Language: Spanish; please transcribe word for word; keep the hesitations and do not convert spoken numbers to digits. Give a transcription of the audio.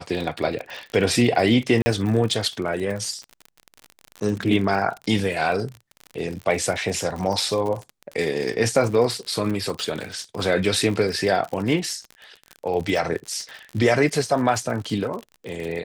compartir en la playa. Pero sí, ahí tienes muchas playas, un clima ideal, el paisaje es hermoso. Eh, estas dos son mis opciones. O sea, yo siempre decía o Nice o Biarritz. Biarritz está más tranquilo, eh,